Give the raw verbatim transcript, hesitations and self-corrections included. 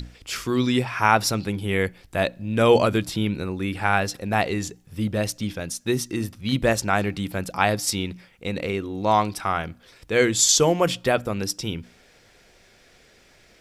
truly have something here that no other team in the league has, and that is the best defense. This is the best Niner defense I have seen in a long time. There is so much depth on this team.